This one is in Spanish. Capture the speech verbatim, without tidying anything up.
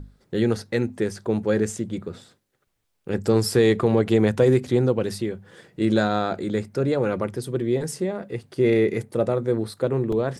Y hay unos entes con poderes psíquicos. Entonces, como que me estáis describiendo parecido. Y la, y la historia, bueno, aparte de supervivencia, es que es tratar de buscar un lugar